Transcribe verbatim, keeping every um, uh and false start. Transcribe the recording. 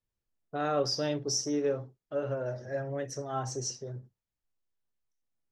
Ah, O Sonho Impossível. Aham, é muito massa esse filme.